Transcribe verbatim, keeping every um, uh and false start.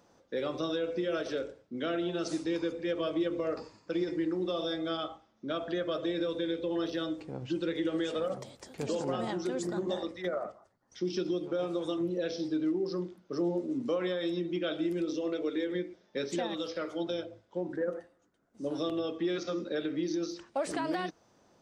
E kam thënë edhe tjera që nga Rina si dete Plepa vjen për tridhjetë minuta dhe nga nga Plepa dete hotelet tona që janë dy tre kilometra, do pranë njëzet minuta të tjera. Kështu që duhet bërë, domethënë është i detyrueshëm, për shembull bërja e një mbikalimi në zonën e Volemit, e cila do të shkarkonte komplet, domethënë pjesën e lëvizjes. Është skandal